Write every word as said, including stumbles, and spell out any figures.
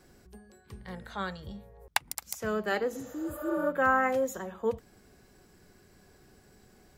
and Connie. So that is it, guys. I hope